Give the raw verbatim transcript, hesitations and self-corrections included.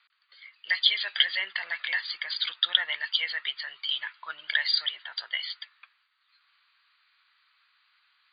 La chiesa presenta la classica struttura della chiesa bizantina, con ingresso orientato ad est.